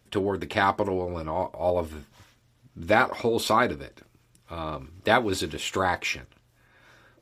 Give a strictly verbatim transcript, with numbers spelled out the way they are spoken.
toward the Capitol and all, all of that whole side of it. Um, that was a distraction.